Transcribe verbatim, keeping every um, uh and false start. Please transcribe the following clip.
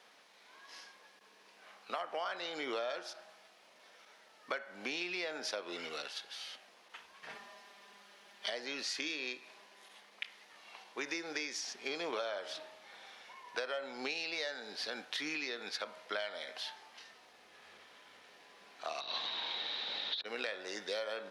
Not one universe, but millions of universes. As you see, within this universe, there are millions and trillions of planets. Uh, similarly, there are